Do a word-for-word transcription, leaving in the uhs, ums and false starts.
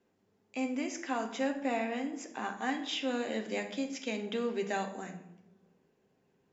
In this culture, parents are unsure if their kids can do without one.